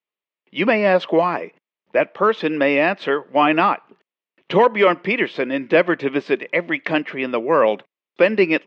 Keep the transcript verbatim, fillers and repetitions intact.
You may ask why. That person may answer, why not? Torbjorn Peterson endeavored to visit every country in the world, spending at